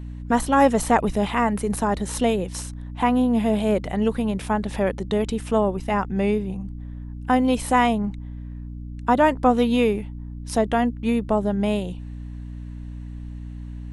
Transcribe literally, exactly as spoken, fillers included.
Maslova sat with her hands inside her sleeves, hanging her head and looking in front of her at the dirty floor without moving, only saying, "I don't bother you, so don't you bother me."